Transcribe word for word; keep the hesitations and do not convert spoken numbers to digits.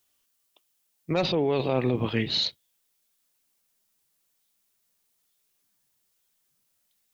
Ma tewweḍ ɣer lebɣi-s.